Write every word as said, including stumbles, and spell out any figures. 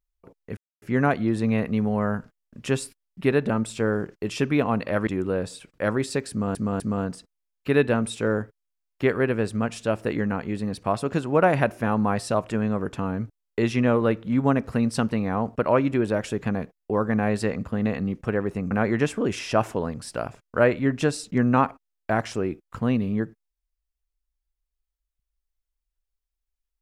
if, if you're not using it anymore, just get a dumpster. It should be on every to-do list. Every six months, months, months, get a dumpster. Get rid of as much stuff that you're not using as possible. Because what I had found myself doing over time is, you know, like you want to clean something out, but all you do is actually kind of organize it and clean it and you put everything out. You're just really shuffling stuff, right? You're just, you're not actually cleaning. You're